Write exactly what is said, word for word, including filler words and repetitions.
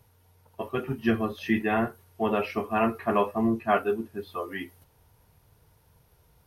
آخه تو جهاز چیدن مادر شوهرم کلافمون کرده بود حسابی.